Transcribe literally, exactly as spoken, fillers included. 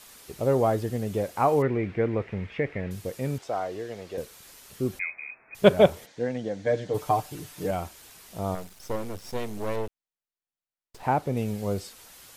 Otherwise, you're going to get outwardly good-looking chicken, but inside, you're going to get poop. Yeah. You're going to get vegetal coffee. Yeah. Um, so in the same way, what's happening was